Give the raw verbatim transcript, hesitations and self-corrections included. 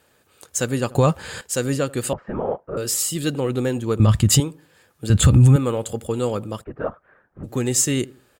Ça veut dire quoi ? Ça veut dire que forcément, euh, si vous êtes dans le domaine du web marketing, vous êtes soit vous-même un entrepreneur web marketeur, vous connaissez